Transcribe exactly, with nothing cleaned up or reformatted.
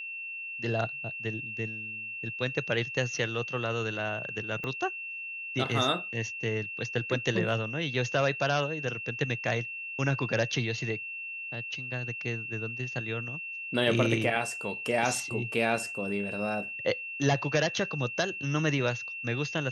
de la, del, del, del puente para irte hacia el otro lado de la, de la ruta. Es, Ajá. este, pues, el puente elevado, ¿no? Y yo estaba ahí parado y de repente me cae una cucaracha y yo así de, ah, chinga, ¿de qué, de dónde salió, no? No, y aparte, qué Y asco, qué asco, sí, qué asco, de verdad. eh, la cucaracha como tal no me dio asco. Me gustan las